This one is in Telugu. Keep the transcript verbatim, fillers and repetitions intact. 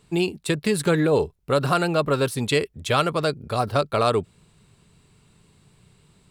ని ఛత్తీస్గఢ్లో ప్రధానంగా ప్రదర్శించే జానపద గాథ కళారూపం.